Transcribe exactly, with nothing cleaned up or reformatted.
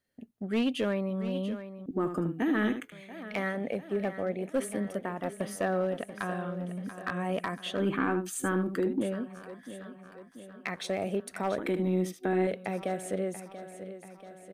rejoining me. Welcome back. And if you have already listened to that episode, um, I actually have some good news. Actually, I hate to call it good news, but I guess it is